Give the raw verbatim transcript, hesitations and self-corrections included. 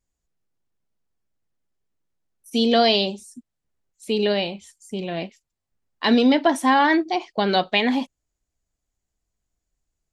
Sí lo es, sí lo es, sí lo es. A mí me pasaba antes, cuando apenas